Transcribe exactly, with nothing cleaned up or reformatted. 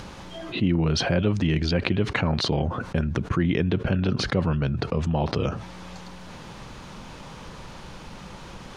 He was head of the Executive Council and the pre-independence government of Malta.